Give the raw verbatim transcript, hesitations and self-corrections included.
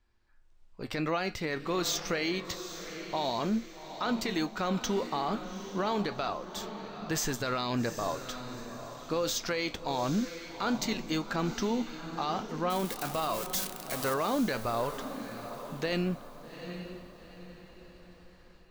We can write here, go straight on until you come to a roundabout. This is the roundabout. Go straight on until you come to a roundabout. At the roundabout, then